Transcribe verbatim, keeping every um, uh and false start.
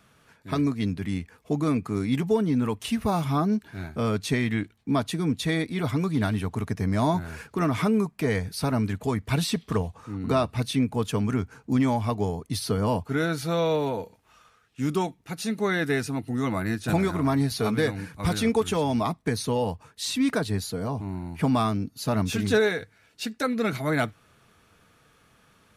네. 한국인들이 혹은 그 일본인으로 기화한 네. 어, 제일 막 지금 제일 한국인 아니죠. 그렇게 되면 네. 그러나 한국계 사람들이 거의 팔십 퍼센트가 음. 파친코점을 운영하고 있어요. 그래서 유독 파친코에 대해서만 공격을 많이 했잖아요. 공격을 많이 했어요. 그런데 파친코점 앞에서 시위까지 했어요. 어. 혐한 사람들이. 실제 식당들은 가만히 놔.